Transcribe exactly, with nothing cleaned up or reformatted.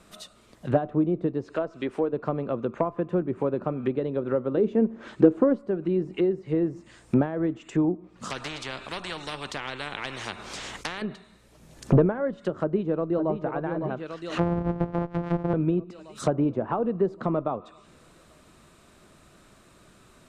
that we need to discuss before the coming of the prophethood, before the coming, beginning of the revelation. The first of these is his marriage to Khadija radiallahu ta'ala anha. And the marriage to Khadija radiallahu ta'ala anha, meet Khadija. How did this come about?